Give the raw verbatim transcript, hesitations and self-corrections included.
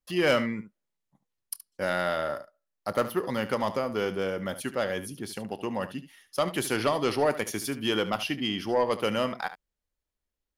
Puis, euh, euh, attends un petit peu, on a un commentaire de, de Mathieu Paradis, question pour toi, Marky. Il semble que ce genre de joueur est accessible via le marché des joueurs autonomes à